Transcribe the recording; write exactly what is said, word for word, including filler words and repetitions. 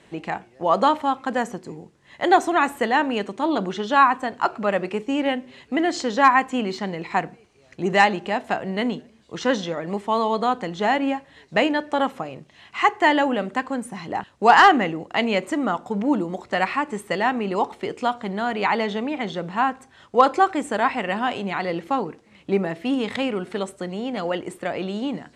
وأضاف قداسته: إن صنع السلام يتطلب شجاعة أكبر بكثير من الشجاعة لشن الحرب، لذلك فإنني أشجع المفاوضات الجارية بين الطرفين حتى لو لم تكن سهلة، وآمل أن يتم قبول مقترحات السلام لوقف إطلاق النار على جميع الجبهات وإطلاق سراح الرهائن على الفور، لما فيه خير الفلسطينيين والإسرائيليين.